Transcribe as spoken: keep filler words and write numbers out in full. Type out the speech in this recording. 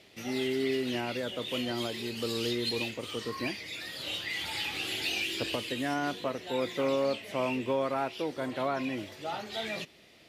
Lagi nyari ataupun yang lagi beli burung perkututnya. Sepertinya perkutut Songgoratu kan kawan nih.